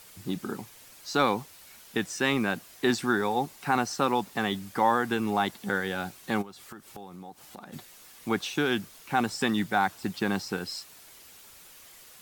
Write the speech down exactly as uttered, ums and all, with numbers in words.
in Hebrew. So it's saying that Israel kind of settled in a garden-like area and was fruitful and multiplied, which should kind of send you back to Genesis